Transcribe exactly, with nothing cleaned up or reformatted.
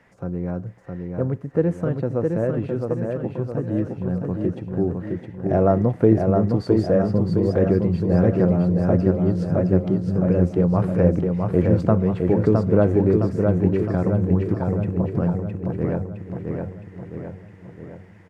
tá ligado? Tá ligado? É muito interessante, é muito essa, interessante série, essa série justamente por conta disso, né? Porque, tipo, porque, tipo, ela não fez ela muito não sucesso no sucesso lugar de origem dela, que ela nos Estados Unidos, mas aqui no Brasil é uma febre, é uma febre, é justamente porque os brasileiros brasileiros ficaram muito, ficaram muito importantes, tá ligado? Tá ligado?